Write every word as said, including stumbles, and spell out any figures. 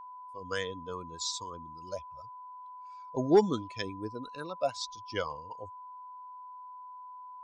of a man known as Simon the leper, a woman came with an alabaster jar of